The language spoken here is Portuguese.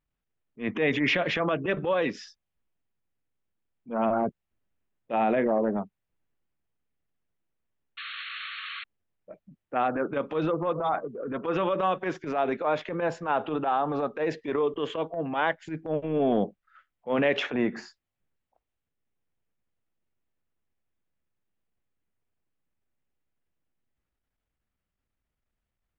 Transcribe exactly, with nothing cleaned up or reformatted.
Entende? Cha- Chama The Boys. Ah, tá, legal, legal. Tá, de- depois eu vou dar, depois eu vou dar uma pesquisada, que eu acho que a minha assinatura da Amazon até expirou, eu tô só com o Max e com o, com o Netflix.